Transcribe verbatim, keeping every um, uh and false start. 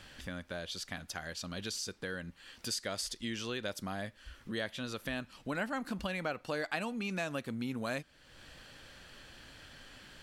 anything like that. It's just kind of tiresome. I just sit there in disgust. Usually that's my reaction as a fan. Whenever I'm complaining about a player, I don't mean that in like a mean way.